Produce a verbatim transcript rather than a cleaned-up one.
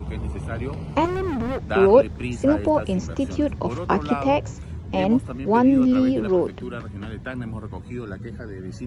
Alan Brooke Road, Singapore Institute of Architects, and Wan Lee Road.